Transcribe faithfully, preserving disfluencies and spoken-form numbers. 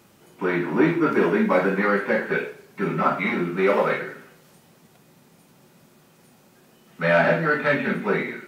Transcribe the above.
Please leave the building by the nearest exit. Do not use the elevator. May I have your attention, please?